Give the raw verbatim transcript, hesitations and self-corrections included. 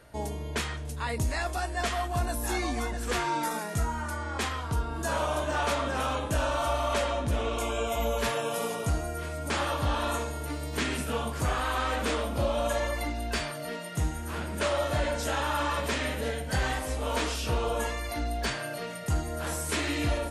I never, never wanna see you cry. No, no, no, no, no. Mama, please don't cry no more. I know that child did it, that's for sure. I see your